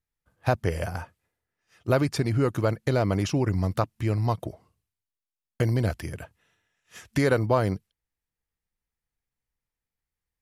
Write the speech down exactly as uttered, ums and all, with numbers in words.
Häpeää. Lävitseni hyökyvän elämäni suurimman tappion maku. En minä tiedä. Tiedän vain,